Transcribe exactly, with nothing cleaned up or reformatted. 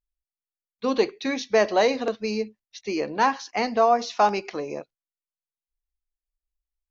Doe't ik thús bedlegerich wie, stie er nachts en deis foar my klear.